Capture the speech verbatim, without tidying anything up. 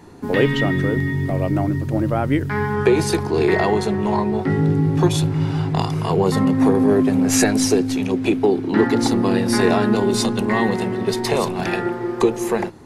I believe it's untrue because I've known him for twenty-five years. Basically, I was a normal person. Um, I wasn't a pervert in the sense that, you know, people look at somebody and say, I know there's something wrong with him, and just tell. I had good friends.